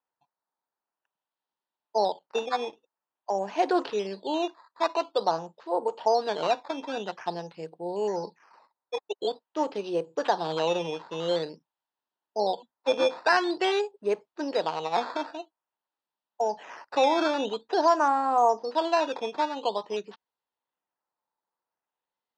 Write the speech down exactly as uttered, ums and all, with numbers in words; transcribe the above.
어 일단 어 해도 길고 할 것도 많고 뭐 더우면 에어컨 트는 데 가면 되고 옷도 되게 예쁘잖아요, 여름 옷은. 어 되게 싼데 예쁜 게 많아. 어 겨울은 니트 하나 더 살라 해도 괜찮은 거 막 되게 비싸